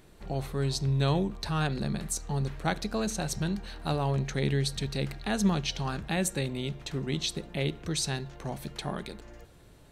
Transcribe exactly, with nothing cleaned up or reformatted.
offers no time limits on the practical assessment, allowing traders to take as much time as they need to reach the eight percent profit target.